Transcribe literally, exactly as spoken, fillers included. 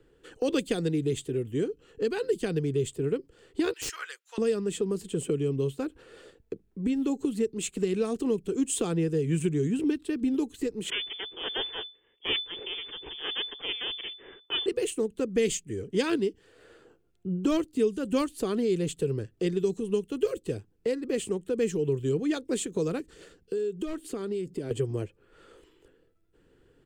O da kendini iyileştirir diyor. E ben de kendimi iyileştiririm. Yani şöyle kolay anlaşılması için söylüyorum dostlar. bin dokuz yüz yetmiş ikide elli altı nokta üç saniyede yüzülüyor yüz metre. bin dokuz yüz yetmiş elli beş nokta beş diyor. Yani dört yılda dört saniye iyileştirme. elli dokuz nokta dört ya. elli beş nokta beş olur diyor. Bu yaklaşık olarak e, dört saniye ihtiyacım var.